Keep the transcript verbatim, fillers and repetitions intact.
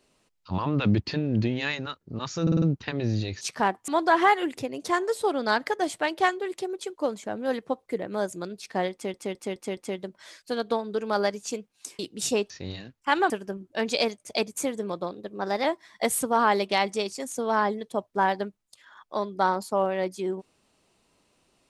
Tamam da bütün dünyayı na- nasıl temizleyeceksin? Çıkarttım. O da her ülkenin kendi sorunu arkadaş. Ben kendi ülkem için konuşuyorum. Lollipop küreme ızmanı çıkartır tır tır tır tırdım. Sonra dondurmalar için bir, bir şey Ya. hemen tırdım. Önce erit, eritirdim o dondurmaları. E, sıvı hale geleceği için sıvı halini toplardım. Ondan sonracığım